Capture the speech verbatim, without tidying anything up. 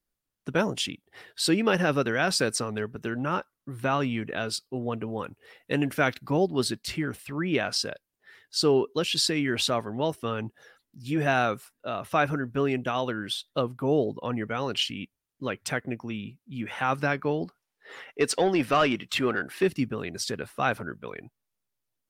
the balance sheet. So you might have other assets on there, but they're not valued as a one-to-one. And in fact, gold was a tier three asset. So let's just say you're a sovereign wealth fund. You have uh, five hundred billion dollars of gold on your balance sheet. Like technically you have that gold. It's only valued at two hundred fifty billion dollars instead of five hundred billion dollars.